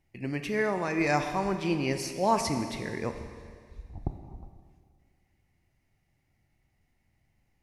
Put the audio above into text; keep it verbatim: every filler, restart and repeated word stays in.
The material might be a homogeneous, lossy material.